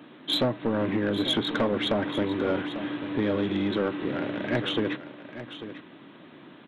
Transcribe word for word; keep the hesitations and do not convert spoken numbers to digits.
software on here that's just color cycling the, the L E Ds, or uh, actually, actually.